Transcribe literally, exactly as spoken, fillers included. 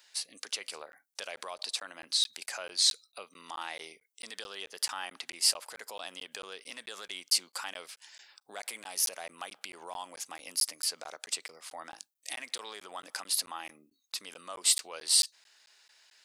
in particular that I brought to tournaments because of my inability at the time to be self-critical and the ability, inability to kind of recognize that I might be wrong with my instincts about a particular format. Anecdotally, the one that comes to mind to me the most was